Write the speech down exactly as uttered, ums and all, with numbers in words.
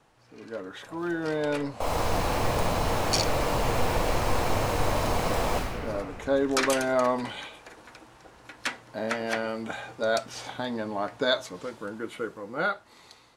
So we got our screw in. Got the cable down. And that's hanging like that, so I think we're in good shape on that.